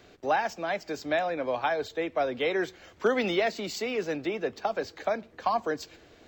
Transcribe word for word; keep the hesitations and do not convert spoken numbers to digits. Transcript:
Last night's dismantling of Ohio State by the Gators, proving the S E C is indeed the toughest con- conference